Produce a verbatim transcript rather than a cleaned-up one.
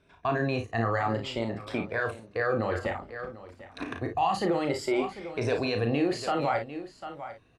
underneath and around the chin to keep air, air noise down. We're also going to see is that we have a new sun visor.